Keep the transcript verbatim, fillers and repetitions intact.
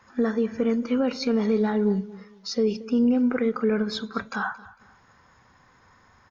Las diferentes versiones del álbum se distinguen por el color de su portada.